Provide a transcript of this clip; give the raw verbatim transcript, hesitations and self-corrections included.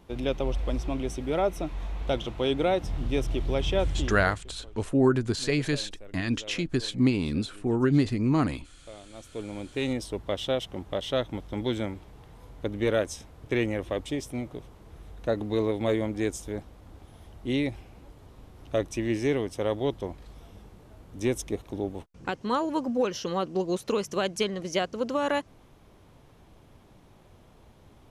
Для того, чтобы они смогли собираться, также поиграть, детские площадки. Drafts afford the safest and cheapest means for remitting money. По настольному теннису, по шашкам, по шахматам будем подбирать тренеров-общественников, как было в моем детстве, и активизировать работу детских клубов. От малого к большему, от благоустройства отдельно взятого двора